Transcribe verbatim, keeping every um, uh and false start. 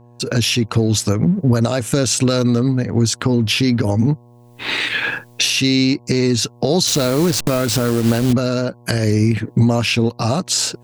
as she calls them. When I first learned them, it was called Qigong. She is also, as far as I remember, a martial arts